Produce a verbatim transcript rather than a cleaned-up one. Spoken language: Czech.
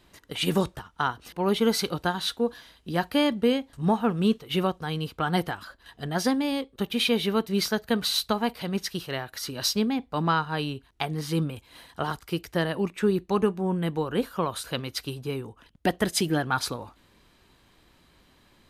života a položili si otázku, jaké by mohl mít život na jiných planetách. Na Zemi totiž je život výsledkem stovek chemických reakcí a s nimi pomáhají enzymy, látky, které určují podobu nebo rychlost chemických dějů. Petr Ziegler má slovo.